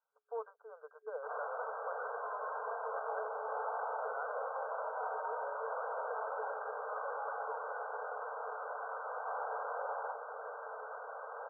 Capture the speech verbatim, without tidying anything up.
இப்போதைக்கு எங்ககிட்ட